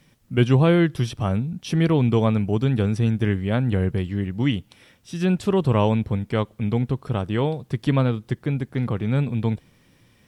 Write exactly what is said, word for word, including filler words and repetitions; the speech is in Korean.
매주 화요일 두 시 반 취미로 운동하는 모든 연세인들을 위한 열배 유일무이 시즌이로 돌아온 본격 운동 토크 라디오 듣기만 해도 뜨끈뜨끈거리는 운동